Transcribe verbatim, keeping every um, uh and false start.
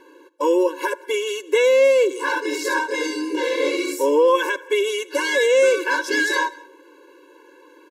Oh, happy day. Happy shopping days. Oh, happy day. Happy shopping.